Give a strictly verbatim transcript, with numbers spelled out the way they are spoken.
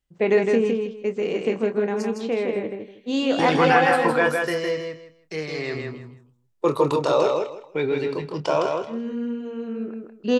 Pero sí, ese, ese juego era muy chévere. Y ¿Y alguna vez había jugaste eh, por computador? ¿Juegos de computador? mm,